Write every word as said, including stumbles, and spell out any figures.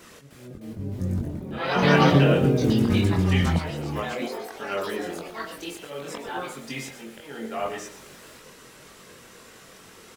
And uh, you can do as much for no reason. So this is a decent earrings, obviously.